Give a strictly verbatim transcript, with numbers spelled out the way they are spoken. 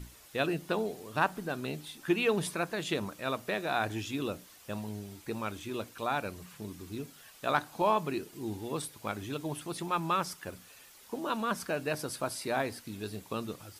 ela então rapidamente cria um estratagema. Ela pega a argila, é um, tem uma argila clara no fundo do rio, ela cobre o rosto com a argila como se fosse uma máscara, como uma máscara dessas faciais que de vez em quando as